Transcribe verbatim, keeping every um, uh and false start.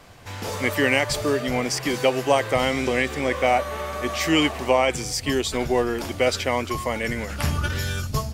And if you're an expert and you want to ski the double black diamond or anything like that, it truly provides, as a skier or snowboarder, the best challenge you'll find anywhere.